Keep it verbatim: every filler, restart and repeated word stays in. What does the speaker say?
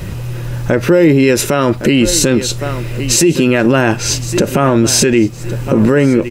I pray he has found peace since, seeking at last to found the city, of bring